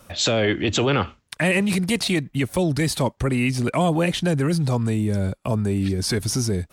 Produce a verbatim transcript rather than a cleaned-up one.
So it's a winner. And, and you can get to your, your full desktop pretty easily. Oh, well, actually, no, there isn't on the uh, on the uh, Surface, is there?